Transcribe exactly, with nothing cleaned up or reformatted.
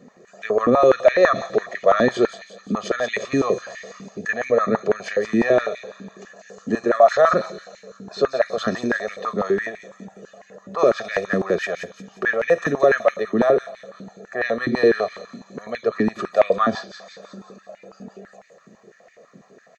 desbordado de tareas, porque para eso nos han elegido y tenemos la responsabilidad de trabajar. Son de las cosas lindas que nos toca vivir todas en las inauguraciones, pero en este lugar en particular, créanme que de los momentos que he disfrutado más